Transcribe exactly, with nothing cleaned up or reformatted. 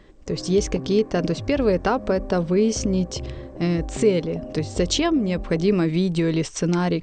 То есть есть какие-то... То есть первый этап — это выяснить э, цели. То есть зачем необходимо видео или сценарий,